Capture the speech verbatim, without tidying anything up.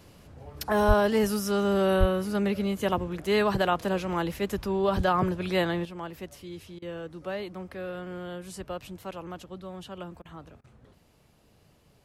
آه ليه زوز زوز امريكانيات يلعبوا بالكدا، واحده لعبت لها الجمعه اللي فاتت وواحده عملت بالكدا الجمعه اللي فاتت في في دبي. دونك جو سي با باش نتفرج على الماتش غدوه وان شاء الله نكون حاضره.